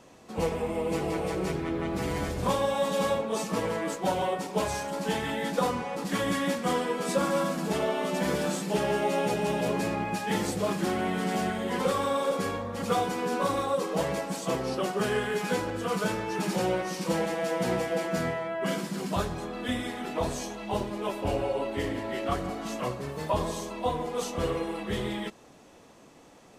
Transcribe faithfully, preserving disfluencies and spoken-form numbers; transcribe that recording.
Thomas knows what must be done. He knows and what is more. He's the leader, number one, such a brave intellectual shore. When you might be lost on a foggy night, stuck fast on a snowy